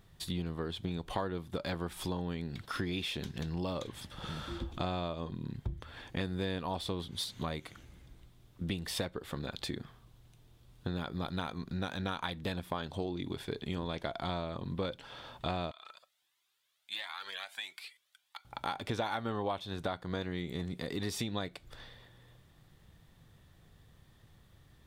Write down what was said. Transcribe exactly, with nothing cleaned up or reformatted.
universe, being a part of the ever-flowing creation and love, um, and then also like being separate from that too, and not not not not, and not identifying wholly with it. You know, like I, um, but uh, yeah, I mean, I think because I, I, I remember watching this documentary, and it just seemed like